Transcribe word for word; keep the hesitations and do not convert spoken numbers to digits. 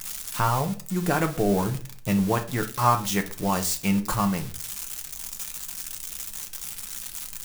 how you got aboard, and what your object was in coming.